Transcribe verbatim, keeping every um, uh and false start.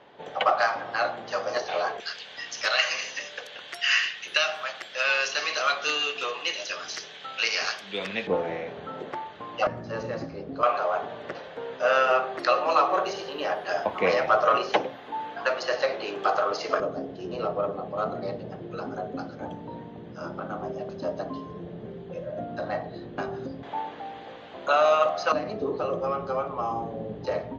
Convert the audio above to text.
Apakah benar? Jawabannya salah. Sekarang kita uh, saya minta waktu dua menit aja Mas. Boleh ya? Dua menit boleh. Ya, saya share screen. Kawan-kawan, uh, kalau mau lapor di sini ada okay. namanya patrolisi. Anda bisa cek di patrolisi pada tadi ini laporan-laporan terkait dengan pelanggaran-pelanggaran uh, apa namanya kejahatan di uh, internet. Nah, uh, selain itu kalau kawan-kawan mau cek